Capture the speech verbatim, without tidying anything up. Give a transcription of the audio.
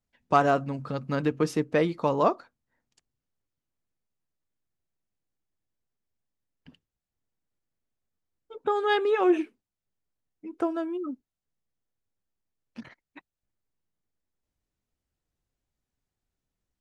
parado num canto, não. Depois você pega e coloca? Então não é miojo. Então não é miojo.